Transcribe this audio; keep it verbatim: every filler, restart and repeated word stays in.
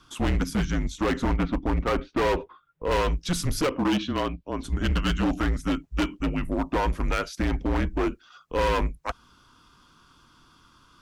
swing decision, strike zone discipline type stuff. Um, just some separation on, on some individual things that, that, that we've worked on from that standpoint. But um,